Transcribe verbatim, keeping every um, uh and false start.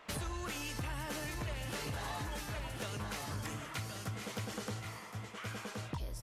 술이 닿을 때